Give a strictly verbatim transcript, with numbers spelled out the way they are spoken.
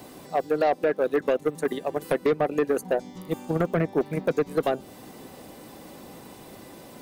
आपल्याला आपल्या टॉयलेट बाथरूमसाठी आपण खड्डे मारलेले असतात. हे पूर्णपणे कोकणी पद्धतीचं बांध